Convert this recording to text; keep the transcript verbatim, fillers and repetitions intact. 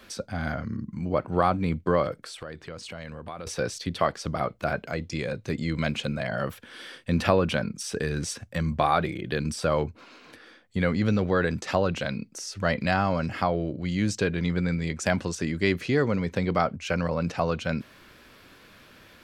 um, what Rodney Brooks, right, the Australian roboticist, he talks about that idea that you mentioned there of intelligence is embodied. And so, you know, even the word intelligence right now and how we used it, and even in the examples that you gave here, when we think about general intelligence,